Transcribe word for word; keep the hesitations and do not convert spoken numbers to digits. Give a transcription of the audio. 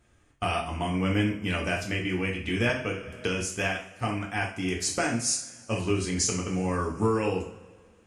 uh, among women, you know, that's maybe a way to do that, but does that come at the expense of losing some of the more rural